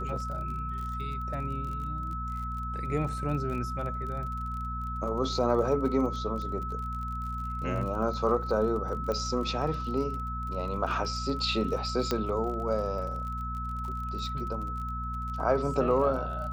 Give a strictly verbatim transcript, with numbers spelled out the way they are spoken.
مثلا في تاني جيم اوف ثرونز بالنسبه لك ايه ده؟ بص انا بحب جيم اوف ثرونز جدا يعني انا اتفرجت عليه وبحب، بس مش عارف ليه يعني ما حسيتش الاحساس اللي هو ما كنتش كده م- عارف انت اللي هو